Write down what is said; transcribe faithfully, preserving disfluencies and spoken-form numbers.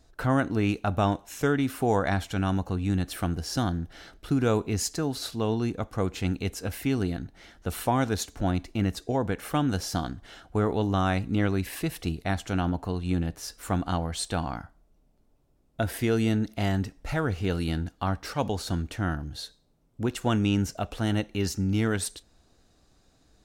Currently about thirty-four astronomical units from the Sun, Pluto is still slowly approaching its aphelion, the farthest point in its orbit from the Sun, where it will lie nearly fifty astronomical units from our star. Aphelion and perihelion are troublesome terms. Which one means a planet is nearest